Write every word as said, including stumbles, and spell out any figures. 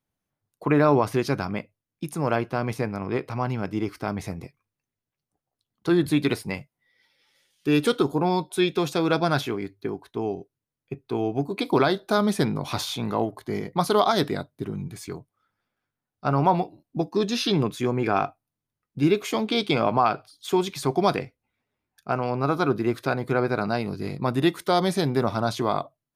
これらを忘れちゃダメ。いつもライター目線なので、たまにはディレクター目線で。というツイートですね。で、ちょっとこのツイートをした裏話を言っておくと、えっと、僕結構ライター目線の発信が多くて、まあそれはあえてやってるんですよ。あの、まあも僕自身の強みが、ディレクション経験はまあ正直そこまで、あの、名だたるディレクターに比べたらないので、まあディレクター目線での話は